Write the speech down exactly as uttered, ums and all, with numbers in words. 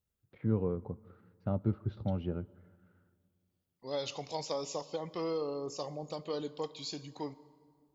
pur, euh, quoi. C'est un peu frustrant, je dirais. Ouais, je comprends, ça, ça fait un peu, euh, ça remonte un peu à l'époque, tu sais, du Covid.